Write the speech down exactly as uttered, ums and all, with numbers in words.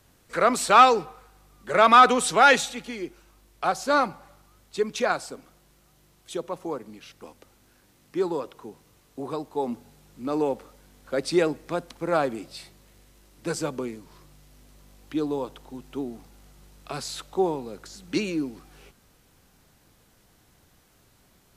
кромсал громаду свастики, а сам тем часом все по форме чтоб. Пилотку уголком на лоб хотел подправить, да забыл. Пилотку ту осколок сбил.